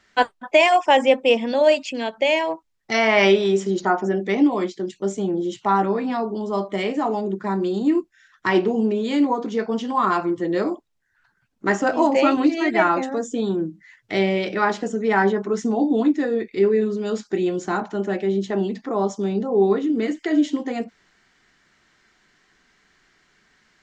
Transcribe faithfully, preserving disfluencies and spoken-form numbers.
Hotel, fazia pernoite em hotel? É isso, a gente tava fazendo pernoite. Então, tipo assim, a gente parou em alguns hotéis ao longo do caminho, aí dormia e no outro dia continuava, entendeu? Mas foi, oh, foi muito Entendi, legal. Tipo legal. assim, é, eu acho que essa viagem aproximou muito eu, eu e os meus primos, sabe? Tanto é que a gente é muito próximo ainda hoje, mesmo que a gente não tenha